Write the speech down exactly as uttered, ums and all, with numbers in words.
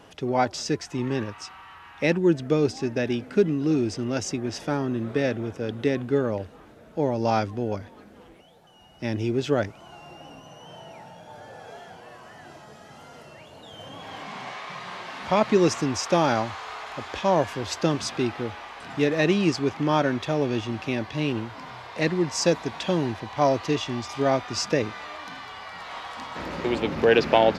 to watch sixty minutes. Edwards boasted that he couldn't lose unless he was found in bed with a dead girl or a live boy. And he was right. Populist in style, a powerful stump speaker, yet at ease with modern television campaigning, Edwards set the tone for politicians throughout the state. He was the greatest politician